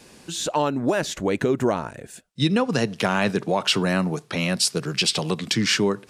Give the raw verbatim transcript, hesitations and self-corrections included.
On West Waco Drive. You know that guy that walks around with pants that are just a little too short?